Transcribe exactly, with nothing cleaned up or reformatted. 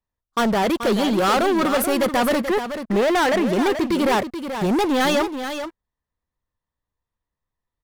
அந்த அறிக்கையில் யாரோ ஒருவர் செய்த தவறுக்கு மேலாளர் என்ன திட்டுகிறார்? என்ன நியாயம்?